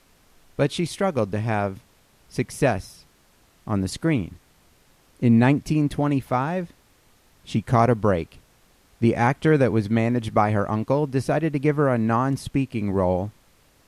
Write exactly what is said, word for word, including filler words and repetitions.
but she struggled to have success on the screen. In nineteen twenty-five, she caught a break. The actor that was managed by her uncle decided to give her a non-speaking role